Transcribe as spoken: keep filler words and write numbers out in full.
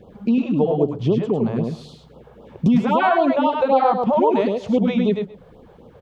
evil with gentleness, desiring not that our opponents would be